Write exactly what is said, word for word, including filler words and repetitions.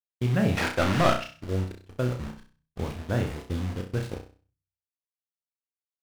He may have done much towards its development, or he may have been but little.